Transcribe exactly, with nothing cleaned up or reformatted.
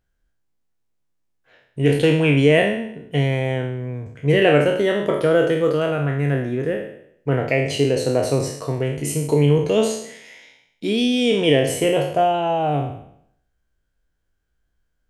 Yo estoy muy bien. Em, mire, la verdad te llamo porque ahora tengo toda la mañana libre. Bueno, acá en Chile son las once con veinticinco minutos. Y mira, el cielo está